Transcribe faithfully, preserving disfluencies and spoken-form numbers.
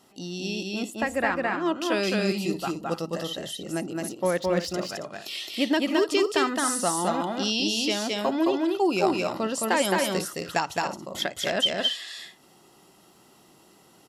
i Instagrama, no, czy, czy YouTube'a, bo to, bo to też, też jest media społecznościowe. Jednak, Jednak ludzie tam, tam są i się, się komunikują, korzystają, korzystają z tych, tych platform przecież.